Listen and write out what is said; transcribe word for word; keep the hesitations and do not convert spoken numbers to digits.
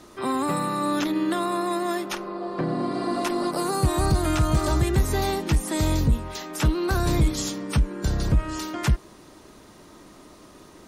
On and on. Ooh, don't be missing, missing me too much.